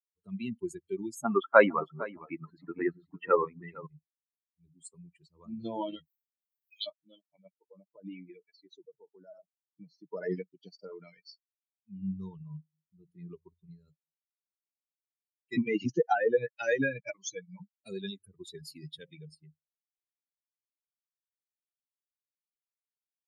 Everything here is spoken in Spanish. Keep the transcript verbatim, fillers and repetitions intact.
También, pues, de Perú están los Jaivas, ¿no? Jaivas, no sé si los hayas escuchado, a mí me, me gusta mucho esa banda. No, no, no, no los conozco, conozco a Líbido, que sí es súper popular. No sé si por ahí lo escuchaste alguna vez. No, no, no he tenido la oportunidad. Me dijiste Adela, Adela en el Carrusel, ¿no? Adela en el Carrusel, sí, de Charly García.